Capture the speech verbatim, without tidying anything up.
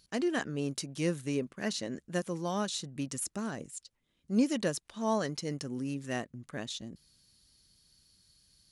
I do not mean to give the impression that the law should be despised. Neither does Paul intend to leave that impression.